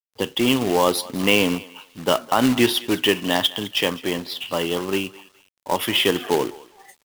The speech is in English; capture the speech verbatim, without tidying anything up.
The team was named the undisputed national champions by every official poll.